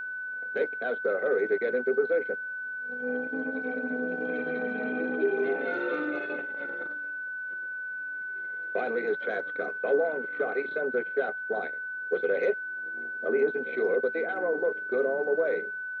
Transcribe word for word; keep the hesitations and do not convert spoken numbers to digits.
Mick has to hurry to get into position. Finally, his chance comes. A long shot. He sends a shaft flying. Was it a hit? Well, he isn't sure, but the arrow looks good all the way.